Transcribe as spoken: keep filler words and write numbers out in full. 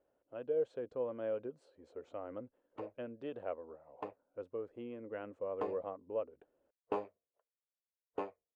I dare say Tolomeo did see Sir Simon, and did have a row, as both he and grandfather were hot-blooded.